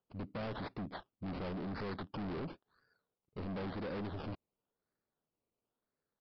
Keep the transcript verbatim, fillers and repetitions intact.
de basistiet die zijn inverted T is, is een beetje de enige